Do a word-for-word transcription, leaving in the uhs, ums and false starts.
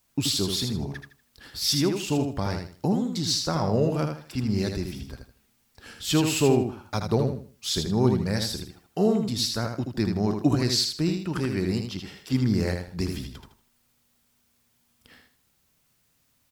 o seu Senhor. Se eu sou o Pai, onde está a honra que me é devida? Se eu sou Adão, Senhor e Mestre, onde está o temor, o respeito reverente que me é devido?